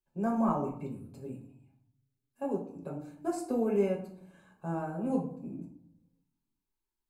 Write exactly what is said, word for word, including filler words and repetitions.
на малый период времени. А вот там на сто лет, ну,